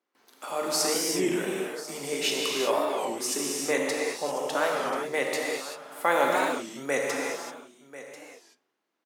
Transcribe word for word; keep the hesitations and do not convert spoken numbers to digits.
How to say mille in Haitian Creole? We say met. One more time, met. Finally, met.